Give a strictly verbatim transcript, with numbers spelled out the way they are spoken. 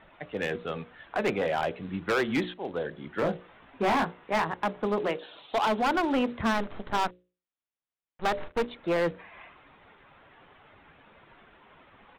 mechanism. I think A I can be very useful there, Deidre. Yeah, yeah, absolutely. Well, I want to leave time to talk. Let's switch gears.